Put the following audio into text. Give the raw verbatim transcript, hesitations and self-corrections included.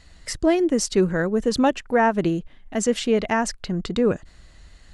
explained this to her with as much gravity as if she had asked him to do it.